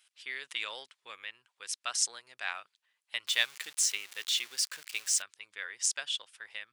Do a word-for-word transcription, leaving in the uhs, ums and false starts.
Here the old woman was bustling about, and Jem could see that she was cooking something very special for him.